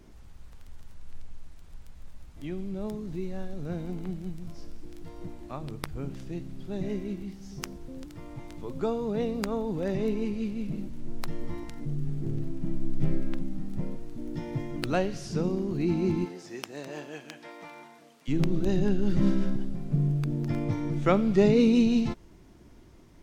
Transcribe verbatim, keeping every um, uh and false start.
You know the islands are a perfect place for going away. Life's so easy there. You live from day